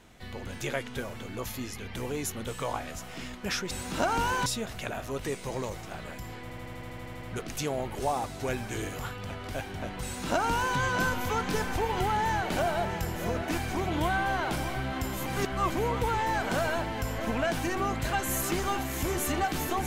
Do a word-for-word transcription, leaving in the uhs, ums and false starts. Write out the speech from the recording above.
pour le directeur de l'office de tourisme de Corrèze. Mais je suis sûr qu'elle a voté pour l'autre, là, le... le petit Hongrois à poil dur. Ah, votez pour moi, votez pour moi, votez pour moi, pour la démocratie, refusez l'absence.